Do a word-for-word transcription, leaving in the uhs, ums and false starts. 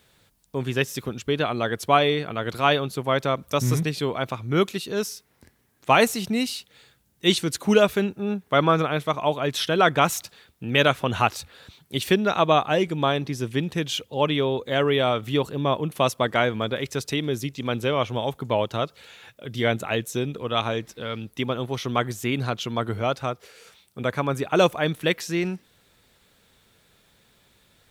irgendwie sechzig Sekunden später Anlage zwei, Anlage drei und so weiter. Dass mhm. das nicht so einfach möglich ist, weiß ich nicht. Ich würde es cooler finden, weil man dann einfach auch als schneller Gast mehr davon hat. Ich finde aber allgemein diese Vintage-Audio-Area, wie auch immer, unfassbar geil, wenn man da echt Systeme sieht, die man selber schon mal aufgebaut hat, die ganz alt sind oder halt, ähm, die man irgendwo schon mal gesehen hat, schon mal gehört hat. Und da kann man sie alle auf einem Fleck sehen.